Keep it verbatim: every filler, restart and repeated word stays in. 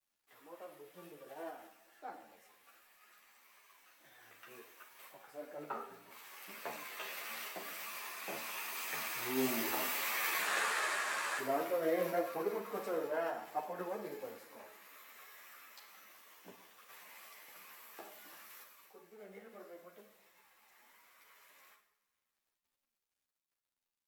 టమోటాలు గుర్తుంది కదా, ఒకసారి కలిపి దాంట్లో ఏమన్నా పొడి కొట్టుకొచ్చావు కదా, ఆ పొడి కూడా దిగి పడేసుకోవాలి. కొద్దిగా నీళ్ళు పడతాయి.